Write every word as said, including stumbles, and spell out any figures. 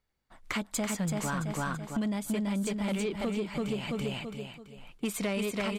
가짜선과 문하세 반지파를 보게 하되 이스라엘